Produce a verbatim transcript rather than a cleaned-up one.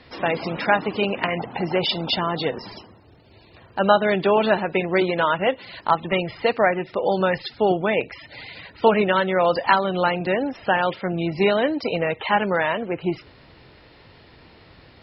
facing trafficking and possession charges. A mother and daughter have been reunited after being separated for almost four weeks. forty-nine-year-old Alan Langdon sailed from New Zealand in a catamaran with his